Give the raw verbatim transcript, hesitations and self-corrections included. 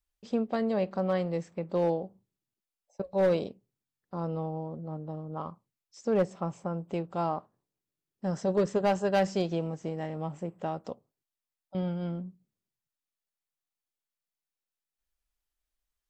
頻繁には行かないんですけど、すごい、あの、なんだろうな、ストレス発散っていうか、なんかすごい清々しい気持ちになります、行った後。うんうん。